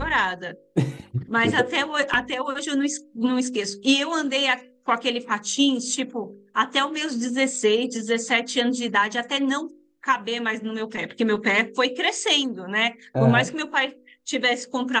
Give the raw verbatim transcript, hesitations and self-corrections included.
melhorada. Mas até, até hoje eu não, não esqueço. E eu andei a, com aquele patins, tipo, até os meus dezesseis, dezessete anos de idade, até não caber mais no meu pé, porque meu pé foi crescendo, né? Por mais que meu pai tivesse comprado